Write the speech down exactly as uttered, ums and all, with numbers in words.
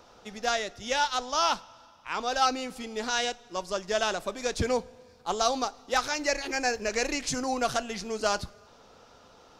في بداية يا الله عمل مين في النهاية لفظ الجلالة فبقى شنو اللهم يا خنجر احنا نقريك شنو ونخلي شنو ذاته